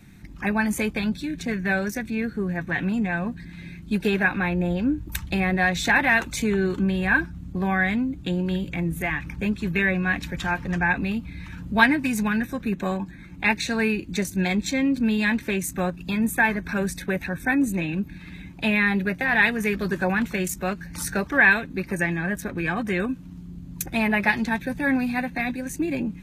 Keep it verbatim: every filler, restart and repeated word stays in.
I want to say thank you to those of you who have let me know you gave out my name, and a shout out to Mia, Lauren, Amy, and Zach. Thank you very much for talking about me. One of these wonderful people actually just mentioned me on Facebook inside a post with her friend's name, and with that I was able to go on Facebook, scope her out, because I know that's what we all do, and I got in touch with her and we had a fabulous meeting.